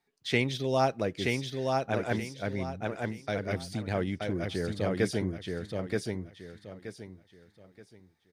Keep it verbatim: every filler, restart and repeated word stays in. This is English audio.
changed a lot. Like changed a lot. Like I'm, changed I mean, lot, I'm, I'm, I've, I've seen how you tour, Jared. So I'm guessing, Jared. So I'm guessing, so I'm guessing, so I'm guessing.